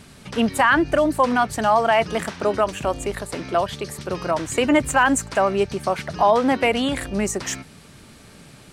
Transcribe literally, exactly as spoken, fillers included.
Im Zentrum des nationalrätlichen Programms steht sicher das Entlastungsprogramm siebenundzwanzig. Da wird in fast allen Bereichen müssen